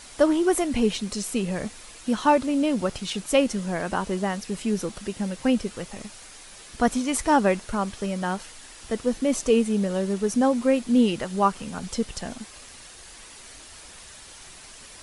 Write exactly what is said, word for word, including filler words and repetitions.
Though he was impatient to see her, he hardly knew what he should say to her about his aunt's refusal to become acquainted with her. But he discovered promptly enough that with Miss Daisy Miller there was no great need of walking on tiptoe.